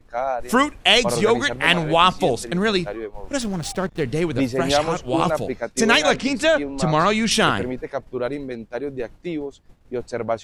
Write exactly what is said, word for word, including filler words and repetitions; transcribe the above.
Fruit, eggs, yogurt, and waffles. And really, who doesn't want to start their day with a fresh hot waffle? Tonight, La Quinta, tomorrow you shine.